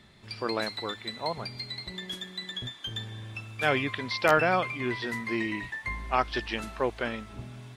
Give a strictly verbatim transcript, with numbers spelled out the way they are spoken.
for lamp working only. Now you can start out using the oxygen propane